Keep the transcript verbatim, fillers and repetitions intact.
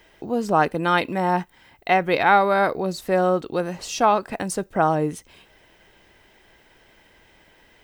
was like a nightmare. Every hour was filled with shock and surprise.